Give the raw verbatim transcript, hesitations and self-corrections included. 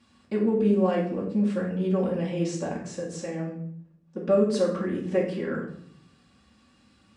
"It will be like looking for a needle in a haystack," said Sam. "The boats are pretty thick here."